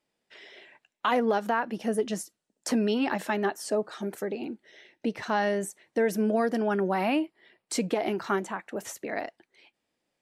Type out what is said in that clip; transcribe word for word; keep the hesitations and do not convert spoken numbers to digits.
I love that because it just, to me, I find that so comforting because there's more than one way to get in contact with spirit.